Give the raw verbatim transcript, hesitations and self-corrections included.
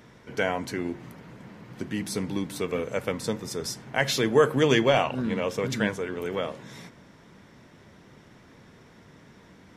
down to the beeps and bloops of a F M synthesis actually work really well, mm-hmm. you know, so it mm-hmm. translated really well.